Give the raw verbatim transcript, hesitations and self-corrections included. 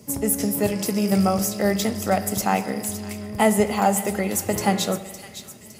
is considered to be the most urgent threat to tigers, as it has the greatest potential